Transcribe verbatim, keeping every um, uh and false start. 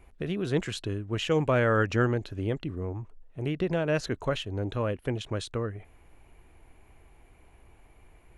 That he was interested was shown by our adjournment to the empty room, and he did not ask a question until I had finished my story.